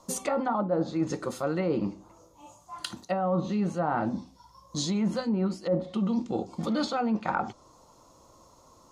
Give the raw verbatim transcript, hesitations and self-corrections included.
Esse canal da Giza que eu falei é o Giza, Giza News, é de tudo um pouco. Vou deixar linkado.